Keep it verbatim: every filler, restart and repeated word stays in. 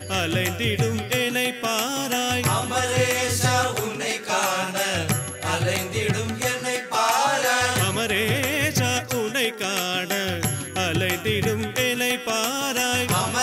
அலைந்திடும் என்னை பாராய் அமரேஷா உன்னை காண அலைந்திடும் என்னை பாராய் அமரேஷா உன்னை காண அலைந்திடும் என்னை பாராய்